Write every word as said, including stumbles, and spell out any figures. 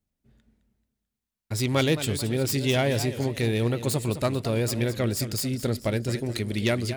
Así mal hecho, se mira el C G I, así como que de una cosa flotando todavía, se mira el cablecito así transparente, así como que brillando, así